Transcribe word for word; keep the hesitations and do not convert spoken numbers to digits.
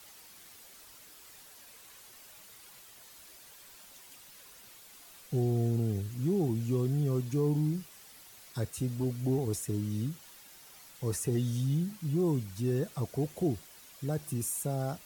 Oòrùn yóò yọ ní Ọjọ́rú àti gbogbo ọ̀sẹ̀ yìí. Ọ̀sẹ̀ yìí yóò jẹ́ àkókò láti sá